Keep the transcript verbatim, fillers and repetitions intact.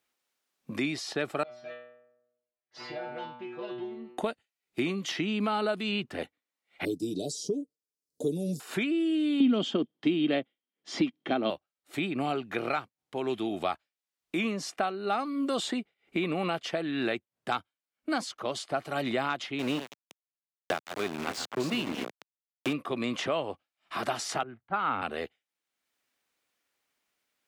disse fra sé, si arrampicò dunque in cima alla vite e di lassù, con un filo sottile, si calò fino al grappolo d'uva, installandosi in una celletta nascosta tra gli acini. Da quel nascondiglio incominciò ad assaltare